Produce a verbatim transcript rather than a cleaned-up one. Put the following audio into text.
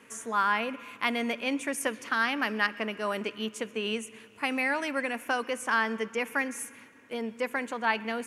slide. And in the interest of time, I'm not going to go into each of these. Primarily, we're going to focus on the difference in differential diagnosis